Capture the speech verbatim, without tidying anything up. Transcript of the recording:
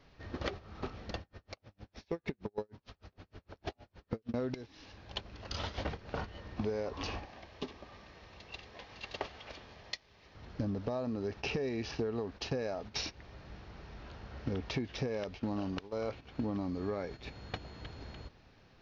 circuit board, but notice that in the bottom of the case there are little tabs. There are two tabs, one on the left, one on the right.